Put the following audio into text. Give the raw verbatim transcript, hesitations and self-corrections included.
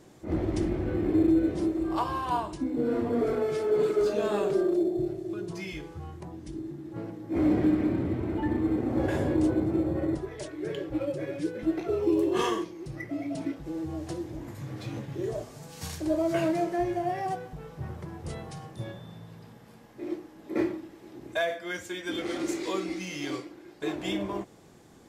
Ah! Хотя... Блин. Ecco questo video lo conosco. Oddio! Il bimbo?